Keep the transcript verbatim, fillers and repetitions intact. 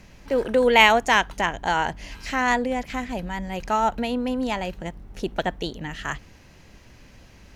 ดูดูแล้วจากจากเอ่อค่าเลือดค่าไขมันอะไรก็ไม่ไม่มีอะไรผิดปกตินะคะ